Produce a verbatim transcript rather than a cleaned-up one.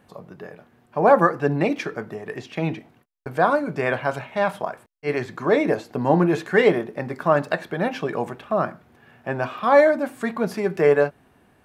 of the data. However, the nature of data is changing. The value of data has a half-life. It is greatest the moment it is created and declines exponentially over time. And the higher the frequency of data,